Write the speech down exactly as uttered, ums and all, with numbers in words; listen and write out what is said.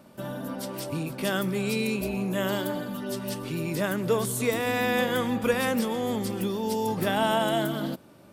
y camina girando siempre en un lugar.